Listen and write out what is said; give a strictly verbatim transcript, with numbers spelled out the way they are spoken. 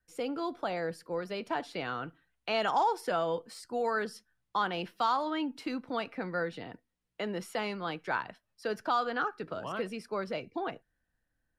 single player scores a touchdown and also scores on a following two-point conversion in the same like drive. So it's called an octopus because he scores eight points.